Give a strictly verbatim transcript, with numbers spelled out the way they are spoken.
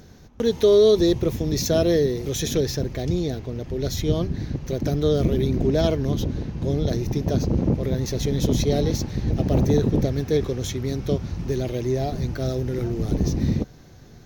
Sobre todo de profundizar el proceso de cercanía con la población, tratando de revincularnos con las distintas organizaciones sociales a partir justamente del conocimiento de la realidad en cada uno de los lugares.